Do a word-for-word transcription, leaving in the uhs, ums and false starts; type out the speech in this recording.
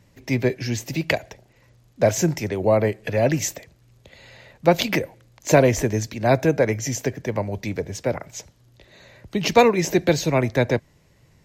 obiective justificate, dar sunt ele oare realiste? Va fi greu. Țara este dezbinată, dar există câteva motive de speranță. Principalul este personalitatea